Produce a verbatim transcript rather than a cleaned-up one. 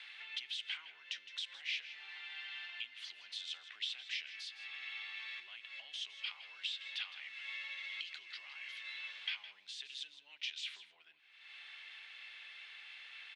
gives power to expression, influences our perceptions. Light also powers time. EcoDrive, powering citizen watches for more than